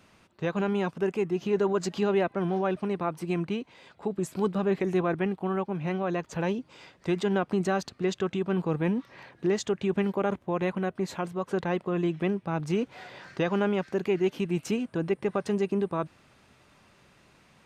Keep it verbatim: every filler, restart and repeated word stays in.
তো এখন আমি আপনাদেরকে দেখিয়ে দেবো যে কীভাবে আপনার মোবাইল ফোনে পাবজি গেমটি খুব স্মুথভাবে খেলতে পারবেন কোনো রকম হ্যাং বা ল্যাগ ছাড়াই। তো এর জন্য আপনি জাস্ট প্লে স্টোরটি ওপেন করবেন। প্লে স্টোরটি ওপেন করার পরে এখন আপনি সার্চ বক্সে টাইপ করে লিখবেন পাবজি। তো এখন আমি আপনাদেরকে দেখিয়ে দিচ্ছি। তো দেখতে পাচ্ছেন যে কিন্তু পাব